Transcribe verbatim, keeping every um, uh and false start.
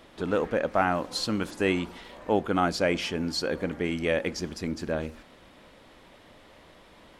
A little bit about some of the organisations that are going to be uh, exhibiting today.